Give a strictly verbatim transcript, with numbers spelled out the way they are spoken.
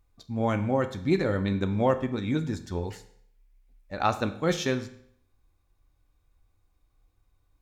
more and more to be there. I mean, the more people use these tools and ask them questions,